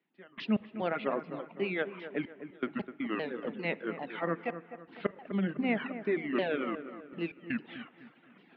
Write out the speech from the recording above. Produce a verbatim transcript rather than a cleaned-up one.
شنو هو راجع الديمقراطية أبناء الحركة من هنا حتى